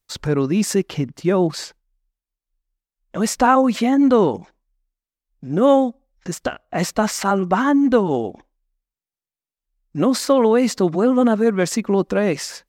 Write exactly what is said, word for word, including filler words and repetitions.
Pero dice que Dios no está oyendo, no está, está salvando. No solo esto, vuelvan a ver versículo tres.